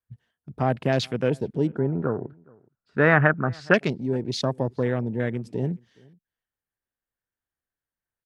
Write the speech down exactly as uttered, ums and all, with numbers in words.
a podcast for those that bleed green and gold. Today I have my second U A B softball player on the Dragon's Den.